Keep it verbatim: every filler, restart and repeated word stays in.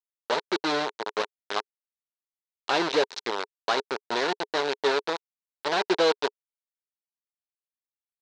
what to do and what not. I'm Jeff Stewart, licensed marriage and family therapist, and I developed a